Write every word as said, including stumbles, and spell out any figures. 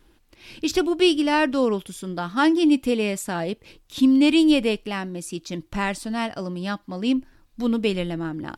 İşte bu bilgiler doğrultusunda hangi niteliğe sahip, kimlerin yedeklenmesi için personel alımı yapmalıyım, bunu belirlemem lazım.